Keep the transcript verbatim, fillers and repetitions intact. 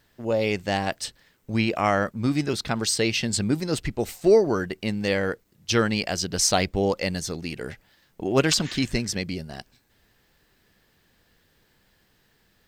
way that we are moving those conversations and moving those people forward in their journey as a disciple and as a leader? What are some key things maybe in that?